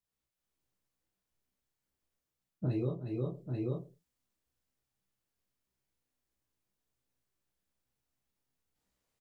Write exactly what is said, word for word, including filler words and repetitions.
ايوه ايوه ايوه.